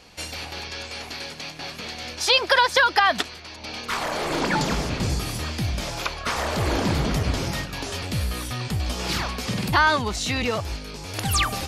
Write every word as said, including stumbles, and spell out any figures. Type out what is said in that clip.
シンクロ召喚。ターンを終了。